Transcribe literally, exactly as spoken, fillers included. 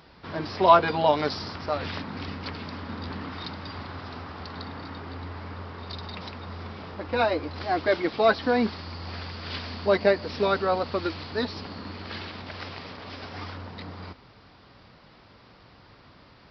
and slide it along as so. Okay, now grab your fly screen, locate the slide roller for the, this.